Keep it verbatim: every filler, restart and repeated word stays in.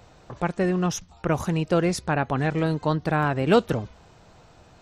por parte de unos progenitores para ponerlo en contra del otro.